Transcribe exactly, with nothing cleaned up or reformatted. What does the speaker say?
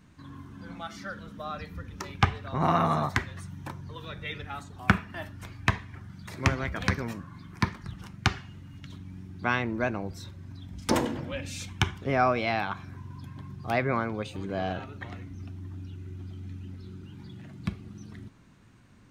Look at my shirtless body, freaking naked and all. Oh. I look like David Hasselhoff. More like a freaking Ryan Reynolds. I wish. Yeah, oh yeah. Well, everyone wishes that.